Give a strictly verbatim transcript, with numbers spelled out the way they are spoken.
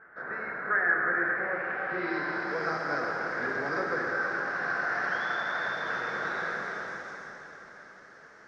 Steve Graham finished fourth. He was not medal. He won the thing.